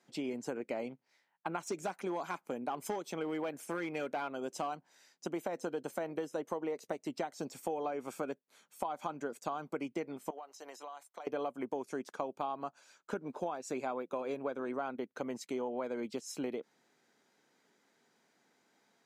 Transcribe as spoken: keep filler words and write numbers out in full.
into the game. And that's exactly what happened. Unfortunately, we went three nil down at the time. To be fair to the defenders, they probably expected Jackson to fall over for the five hundredth time, but he didn't for once in his life. Played a lovely ball through to Cole Palmer. Couldn't quite see how it got in, whether he rounded Kaminski or whether he just slid it